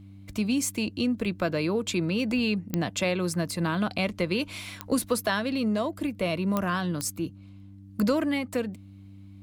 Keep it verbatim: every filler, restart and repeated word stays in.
Aktivisti in pripadajoči mediji na čelu z nacionalno R T V vzpostavili nov kriterij moralnosti. Kdor ne trdi